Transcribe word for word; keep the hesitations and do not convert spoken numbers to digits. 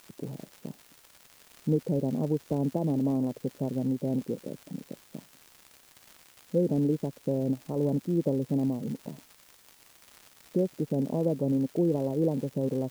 puheessa. Nyt heidän avustaan tämän Maanlapset-sarjan niteen kirjoittamisessa. Heidän lisäkseen haluan kiitollisena mainita Keskisen Oregonin kuivalla ylänkeseudulla